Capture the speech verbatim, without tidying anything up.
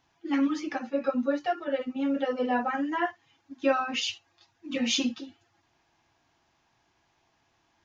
La música fue compuesta por el miembro de la banda Yoshiki.